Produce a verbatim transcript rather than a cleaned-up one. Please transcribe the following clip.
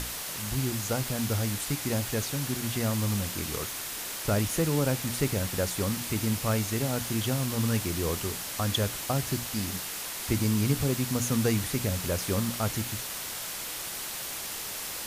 Bu yıl zaten daha yüksek bir enflasyon görüleceği anlamına geliyor. Tarihsel olarak yüksek enflasyon, Fed'in faizleri artıracağı anlamına geliyordu. Ancak artık değil. Fed'in yeni paradigmasında yüksek enflasyon artık